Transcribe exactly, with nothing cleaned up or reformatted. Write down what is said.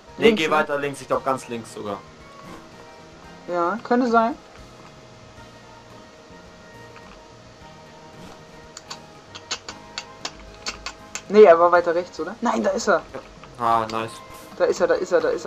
Ne, geh weiter links, ich glaube ganz links sogar. Ja, könnte sein. Ne, er war weiter rechts, oder? Nein, da ist er. Ja. Ah, nice. Da ist er, da ist er, da ist